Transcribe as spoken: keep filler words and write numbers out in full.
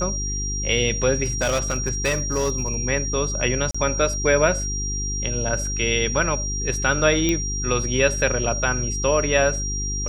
esto. Eh, puedes visitar bastantes templos, monumentos, hay unas cuantas cuevas en las que, bueno, estando ahí, los guías te relatan historias.